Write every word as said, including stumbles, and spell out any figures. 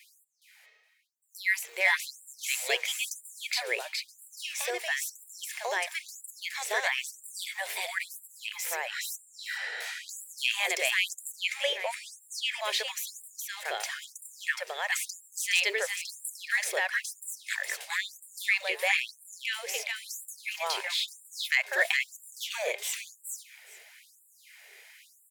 There are like luxury, sofas, combined size, and affordable price. Hanabe, clean or washable sofa, to bottom, assistant professional slippers, three-way bag, ghost, wash, for kids.